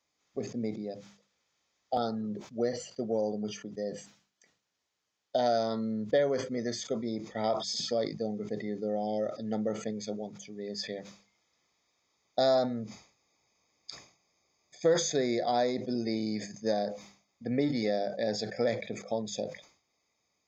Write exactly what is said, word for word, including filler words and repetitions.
with the media and with the world in which we live. Um, bear with me, this is going to be perhaps a slightly longer video. There are a number of things I want to raise here. Um, firstly, I believe that the media as a collective concept